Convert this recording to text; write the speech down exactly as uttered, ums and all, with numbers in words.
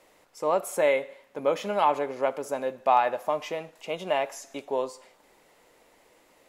So let's say the motion of an object is represented by the function change in x equals